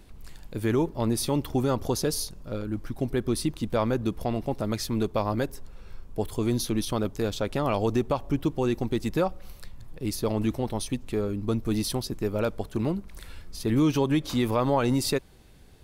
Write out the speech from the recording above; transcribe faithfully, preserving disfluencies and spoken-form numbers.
vélo en essayant de trouver un process euh, le plus complet possible qui permette de prendre en compte un maximum de paramètres pour trouver une solution adaptée à chacun. Alors au départ plutôt pour des compétiteurs, et il s'est rendu compte ensuite qu'une bonne position c'était valable pour tout le monde. C'est lui aujourd'hui qui est vraiment à l'initiative